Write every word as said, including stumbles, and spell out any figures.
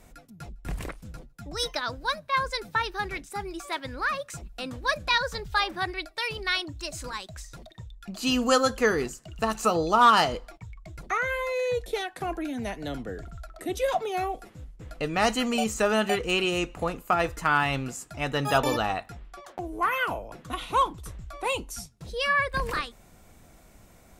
We got one thousand five hundred seventy-seven likes and one thousand five hundred thirty-nine dislikes. Gee willikers, that's a lot. I can't comprehend that number. Could you help me out? Imagine me seven hundred eighty-eight point five times and then double that. Wow, that helped. Thanks. Here are the likes.